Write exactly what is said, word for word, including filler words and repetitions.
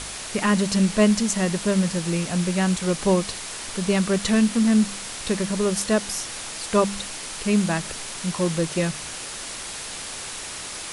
The adjutant bent his head affirmatively and began to report, but the Emperor turned from him, took a couple of steps, stopped, came back, and called Berthier.